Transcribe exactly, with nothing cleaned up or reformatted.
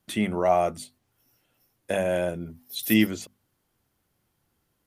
rods. And Steve is